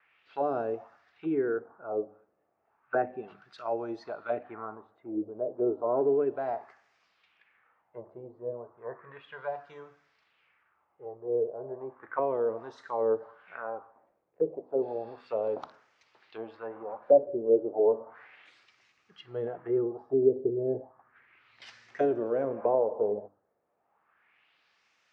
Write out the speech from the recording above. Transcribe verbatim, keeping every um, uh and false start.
supply here of vacuum. It's always got vacuum on this tube, and that goes all the way back and feeds in with the air conditioner vacuum. And then underneath the car, on this car, uh, I think it's over on this side, there's a uh, vacuum reservoir, which you may not be able to see up in there. Kind of a round ball thing.